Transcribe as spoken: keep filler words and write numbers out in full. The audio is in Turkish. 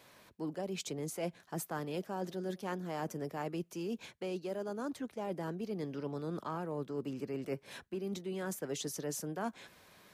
Bulgar işçinin ise hastaneye kaldırılırken hayatını kaybettiği ve yaralanan Türklerden birinin durumunun ağır olduğu bildirildi. Birinci Dünya Savaşı sırasında